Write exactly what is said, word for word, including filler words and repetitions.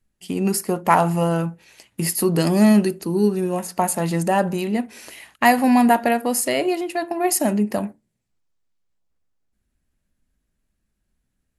aqui nos que eu estava estudando e tudo, e umas passagens da Bíblia. Aí eu vou mandar para você e a gente vai conversando, então.